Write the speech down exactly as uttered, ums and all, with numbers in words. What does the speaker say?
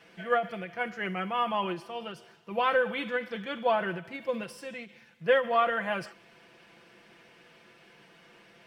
grew up in the country, and my mom always told us, the water, we drink the good water. The people in the city, their water has